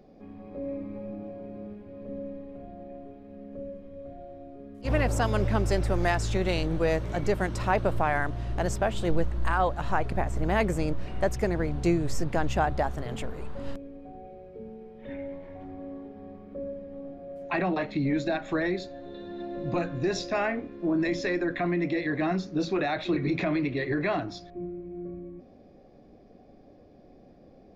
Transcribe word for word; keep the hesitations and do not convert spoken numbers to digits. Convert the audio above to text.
Even if someone comes into a mass shooting with a different type of firearm, and especially without a high-capacity magazine, that's going to reduce gunshot death and injury. I don't like to use that phrase, but this time, when they say they're coming to get your guns, this would actually be coming to get your guns.